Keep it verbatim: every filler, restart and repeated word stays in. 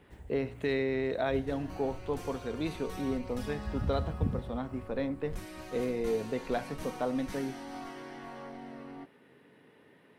este, hay ya un costo por servicio, y entonces tú tratas con personas diferentes, eh, de clases totalmente diferentes.